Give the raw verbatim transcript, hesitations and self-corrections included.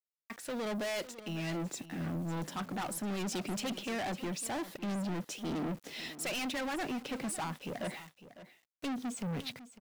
a little bit, and um, we'll talk about some ways you can take care of yourself and your team. So Andrea, why don't you kick us off here? Thank you so much.